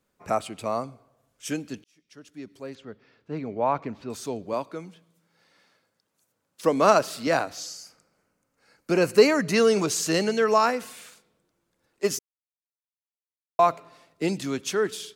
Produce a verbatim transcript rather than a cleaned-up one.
Pastor Tom, shouldn't the church be a place where they can walk and feel so welcomed? From us, yes. But if they are dealing with sin in their life, it's walk into a church